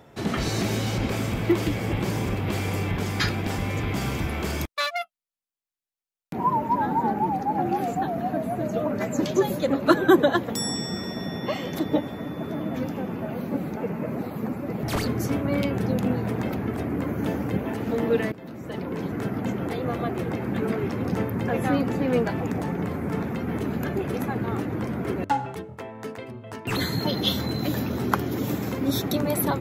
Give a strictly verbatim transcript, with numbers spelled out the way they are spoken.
ちっちゃいけど。いちメートルこんぐらい下に今まで水面が。はい。にひきめさん。